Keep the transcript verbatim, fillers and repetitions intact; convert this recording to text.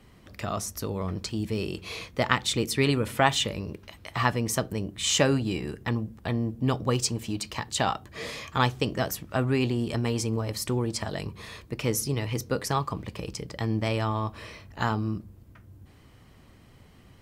podcasts or on T V, that actually it's really refreshing having something show you and and not waiting for you to catch up. And I think that's a really amazing way of storytelling, because, you know, his books are complicated and they are um,